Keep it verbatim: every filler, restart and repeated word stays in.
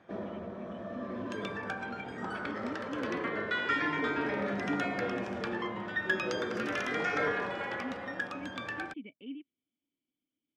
fifty to eighty